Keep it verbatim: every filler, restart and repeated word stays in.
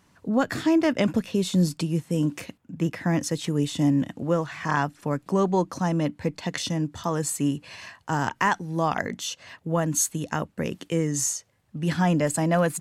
What kind of implications do you think the current situation will have for global climate protection policy uh, at large once the outbreak is behind us? I know it's